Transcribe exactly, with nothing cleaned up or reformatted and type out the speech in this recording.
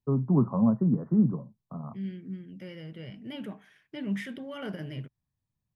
都肚疼了，这也是一种啊。嗯嗯，对对对，那种那种吃多了的那种。